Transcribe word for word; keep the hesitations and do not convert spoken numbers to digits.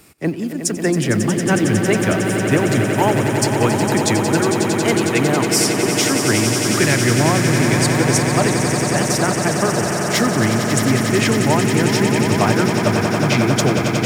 And even some things you might not even think of, they'll do all of it while you could do literally anything else. In TruGreen, you can have your lawn looking as good as a putting green. That's not hyperbole. TruGreen is the official lawn care treatment provider of the P G A Tour.